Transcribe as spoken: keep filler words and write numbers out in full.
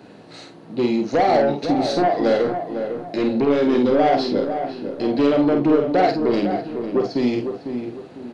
the vowel to the front letter and blend in the last letter. And then I'm going to do a back blending with the